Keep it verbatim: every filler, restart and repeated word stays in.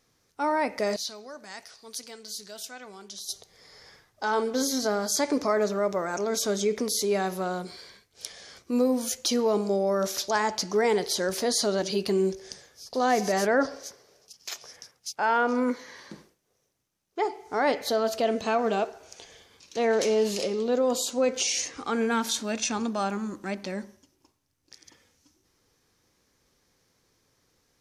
Alright guys, so we're back. Once again, this is Ghost Rider one. Just um, this is a second part of the Robo Rattler. So as you can see, I've uh, moved to a more flat granite surface so that he can glide better. Um, yeah, alright, so let's get him powered up. There is a little switch, on and off switch on the bottom, right there.